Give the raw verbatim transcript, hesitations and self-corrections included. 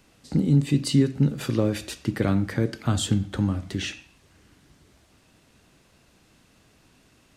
Bei Infizierten verläuft die Krankheit asymptomatisch.